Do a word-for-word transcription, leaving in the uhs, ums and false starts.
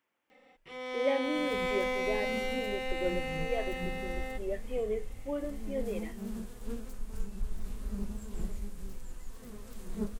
La minuciosidad y metodología de sus investigaciones fueron pioneras.